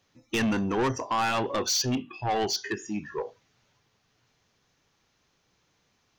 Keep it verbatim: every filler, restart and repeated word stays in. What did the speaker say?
in the north aisle of Saint Paul's Cathedral.